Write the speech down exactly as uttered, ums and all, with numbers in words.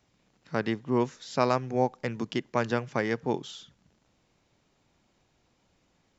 Cardiff Grove Salam Walk and Bukit Panjang Fire Post